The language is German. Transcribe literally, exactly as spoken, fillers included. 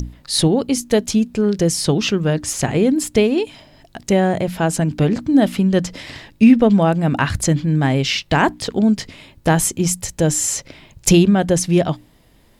So ist der Titel des Social Work Science Day der F H Sankt Pölten. Er findet übermorgen am achtzehnten Mai statt und das ist das Thema, das wir auch